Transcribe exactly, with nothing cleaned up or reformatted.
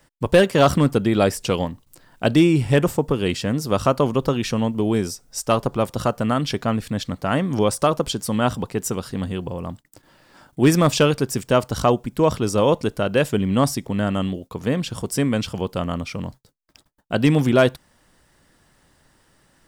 בפרק ערכנו את עדי לייסט שרון. עדי היא Head of Operations ואחת העובדות הראשונות בוויז, סטארט-אפ להבטחת ענן שקם לפני שנתיים, והוא הסטארט-אפ שצומח בקצב הכי מהיר בעולם. וויז מאפשרת לצוותי אבטחה ופיתוח לזהות, לתעדף ולמנוע סיכוני ענן מורכבים שחוצים בין שכבות הענן השונות. עדי מובילה את